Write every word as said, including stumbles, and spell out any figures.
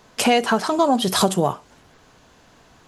걔 다 상관없이 다 좋아.